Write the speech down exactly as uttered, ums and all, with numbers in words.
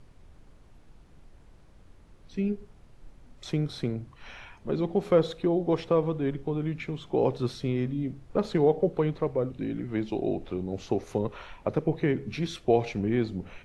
Sim, sim, sim. Mas eu confesso que eu gostava dele quando ele tinha os cortes, assim, ele, assim, eu acompanho o trabalho dele vez ou outra, eu não sou fã, até porque de esporte mesmo.